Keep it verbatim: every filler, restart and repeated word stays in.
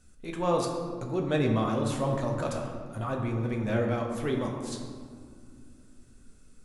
It was a good many miles from Calcutta, and I'd been living there about three months.